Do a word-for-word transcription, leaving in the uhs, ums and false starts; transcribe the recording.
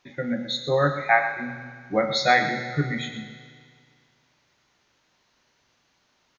from the Historic Hacking website with permission.